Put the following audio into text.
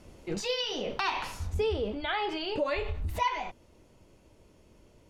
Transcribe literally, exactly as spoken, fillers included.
G. X. C. ninety point seven.